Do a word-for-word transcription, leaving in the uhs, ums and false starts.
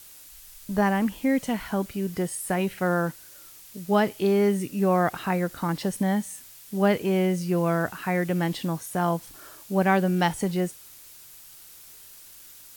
that I'm here to help you decipher what is your higher consciousness, what is your higher dimensional self, what are the messages.